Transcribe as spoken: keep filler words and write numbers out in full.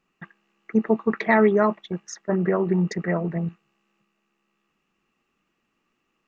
People could carry objects from building to building.